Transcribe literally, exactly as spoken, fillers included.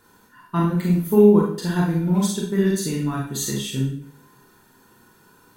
I'm looking forward to having more stability in my position.